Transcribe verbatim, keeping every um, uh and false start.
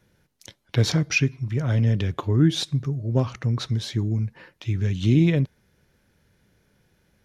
Deshalb schicken wir eine der größten Beobachtungsmissionen, die wir je